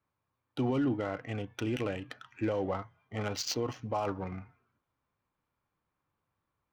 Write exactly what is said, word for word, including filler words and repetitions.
Tuvo lugar en el Clear Lake, Iowa, en el Surf Ballroom.